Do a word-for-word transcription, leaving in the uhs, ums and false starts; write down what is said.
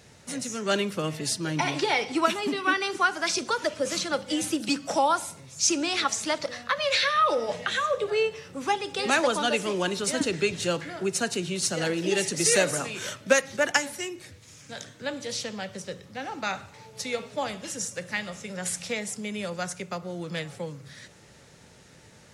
Wasn't even running for office, mind uh, you. Yeah, you were not even running for office. That she got the position of E C because she may have slept. I mean, how? How do we relegate? Mine was not even one. It was yeah. such a big job no. with such a huge salary. Yeah, it needed to be seriously. several. But but I think. Now, let me just share my perspective. Remember, to your point, this is the kind of thing that scares many of us capable women from